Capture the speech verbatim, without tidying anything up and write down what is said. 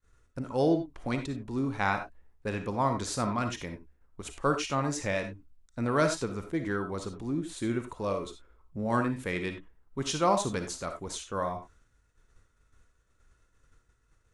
An old pointed blue hat that had belonged to some munchkin was perched on his head, and the rest of the figure was a blue suit of clothes, worn and faded, which had also been stuffed with straw.